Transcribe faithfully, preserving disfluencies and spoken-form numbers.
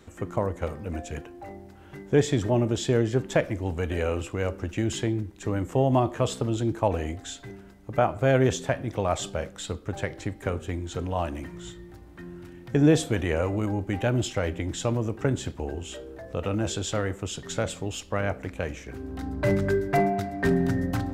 for Coracoat Limited. This is one of a series of technical videos we are producing to inform our customers and colleagues about various technical aspects of protective coatings and linings. In this video we will be demonstrating some of the principles that are necessary for successful spray application.